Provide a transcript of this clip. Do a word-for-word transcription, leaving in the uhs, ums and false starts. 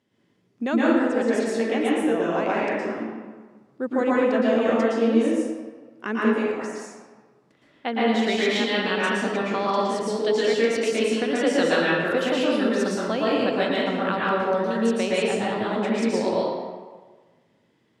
No gun was registered against the bill by Airtime. Reporting for W O R T News, I'm Vivian Marks. Administration at Madison Metropolitan School District is facing criticism after officials removed some play equipment from an outdoor learning space at an elementary school.